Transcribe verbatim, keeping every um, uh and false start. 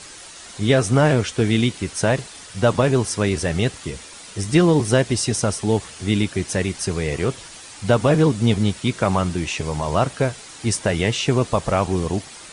Я знаю, что великий царь добавил свои заметки, сделал записи со слов великой царицы Ваерет, добавил дневники командующего Маларка и стоящего по правую руку